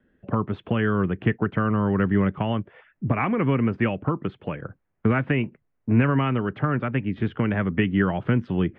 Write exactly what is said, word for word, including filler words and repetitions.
purpose player or the kick returner or whatever you want to call him. But I'm going to vote him as the all-purpose player because I think, never mind the returns, I think he's just going to have a big year offensively.